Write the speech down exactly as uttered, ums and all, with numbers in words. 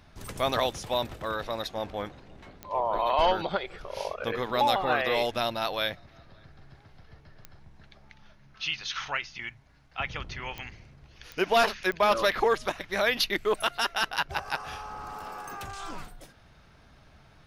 Found their old spawn, or found their spawn point. Oh my god. Don't go around Why? that corner, they're all down that way. Jesus Christ, dude. I killed two of them. They, blast, they bounced no. my corpse back behind you.